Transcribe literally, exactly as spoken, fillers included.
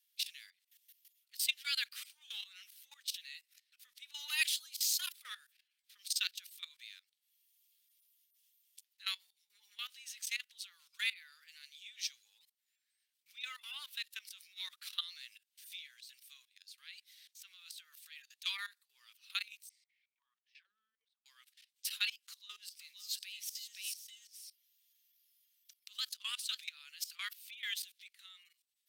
Dictionary. It seems rather cruel and unfortunate for people who actually suffer from such a phobia. Now, while these examples are rare and unusual, we are all victims of more common fears and phobias, right? Some of us are afraid of the dark, or of heights, or of germs, or of tight, closed-in spaces. spaces. But let's also be honest, our fears have become